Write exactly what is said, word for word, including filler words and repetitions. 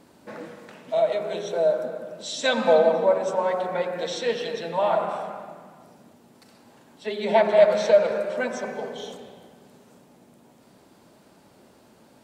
Uh, it was a symbol of what it's like to make decisions in life. See, you have to have a set of principles.